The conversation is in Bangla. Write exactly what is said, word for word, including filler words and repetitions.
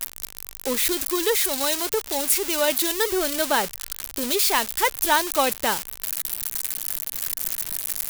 ওষুধগুলো সময় মতো পৌঁছে দেওয়ার জন্য ধন্যবাদ। তুমি সাক্ষাৎ ত্রাণকর্তা।